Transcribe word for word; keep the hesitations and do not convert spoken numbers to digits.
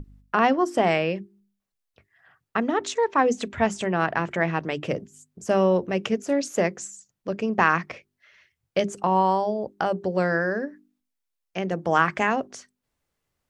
I will say, I'm not sure if I was depressed or not after I had my kids. So my kids are six. Looking back, it's all a blur and a blackout.